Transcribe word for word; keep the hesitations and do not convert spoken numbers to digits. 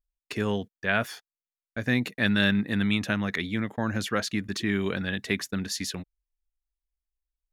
kill Death, I think. And then in the meantime, like a unicorn has rescued the two, and then it takes them to see some